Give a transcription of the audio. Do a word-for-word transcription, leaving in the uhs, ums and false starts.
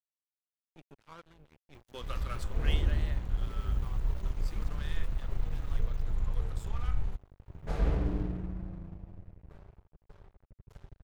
He could hardly make vuota a trascorrere, uh, no, ascolta, secondo me è un po' noi una volta sola.